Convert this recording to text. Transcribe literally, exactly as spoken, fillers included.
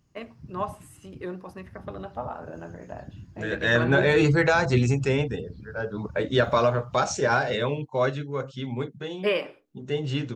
É, nossa, se, eu não posso nem ficar falando a palavra, na verdade. Ainda bem É, que é, ela não, não é é viu. verdade, eles entendem. É verdade. O- E a palavra passear é um código aqui muito bem É, entendido.